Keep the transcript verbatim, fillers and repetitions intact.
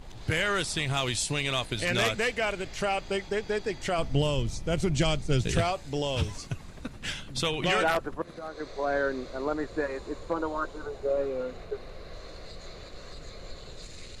embarrassing how he's swinging off his and nuts. And they, they got it that Trout, they, they, they think Trout blows. That's what John says. Trout blows. So you're out the first soccer player, and, and let me say, it, it's fun to watch every day. Uh,